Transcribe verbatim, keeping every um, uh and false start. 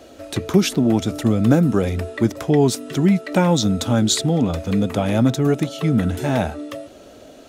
to push the water through a membrane with pores three thousand times smaller than the diameter of a human hair.